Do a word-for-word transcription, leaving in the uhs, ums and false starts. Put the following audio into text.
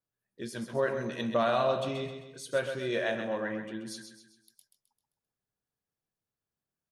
is important in biology, especially animal ranges.